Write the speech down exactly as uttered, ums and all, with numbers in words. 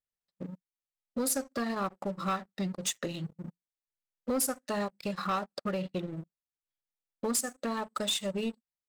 हो सकता है आपको हाथ में कुछ पेन हो हो सकता है आपके हाथ थोड़े हिल हो सकता है आपका शरीर